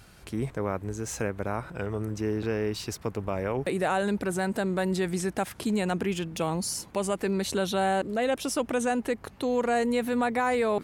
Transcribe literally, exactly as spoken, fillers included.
Te ładne ze srebra. Mam nadzieję, że się spodobają. Idealnym prezentem będzie wizyta w kinie na Bridget Jones. Poza tym myślę, że najlepsze są prezenty, które nie wymagają